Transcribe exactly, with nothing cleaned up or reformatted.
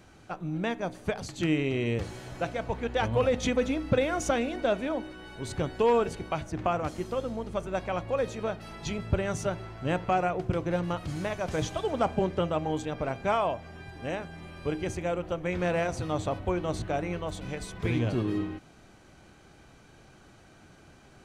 A Mega Fest. Daqui a pouquinho tem a coletiva de imprensa ainda, viu? Os cantores que participaram aqui, todo mundo fazendo aquela coletiva de imprensa, né, para o programa Mega Fest. Todo mundo apontando a mãozinha para cá, ó, né? Porque esse garoto também merece nosso apoio, nosso carinho, nosso respeito. Obrigado.